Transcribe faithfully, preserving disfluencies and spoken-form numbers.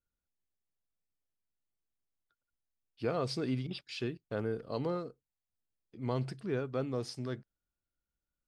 Ya aslında ilginç bir şey. Yani ama mantıklı ya. Ben de aslında